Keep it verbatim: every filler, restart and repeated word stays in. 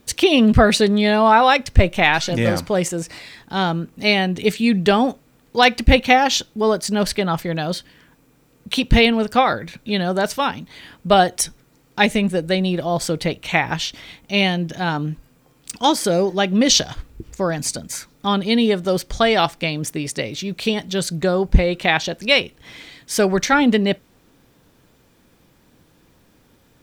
King person, you know, I like to pay cash at yeah. those places. Um, and if you don't like to pay cash, well, it's no skin off your nose. Keep paying with a card, you know, that's fine. But I think that they need to also take cash. And um, also, like Misha, for instance, on any of those playoff games these days, you can't just go pay cash at the gate. So we're trying to nip